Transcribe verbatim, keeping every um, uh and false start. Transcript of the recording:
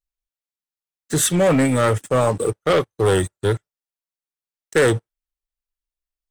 This morning I found a calculator tape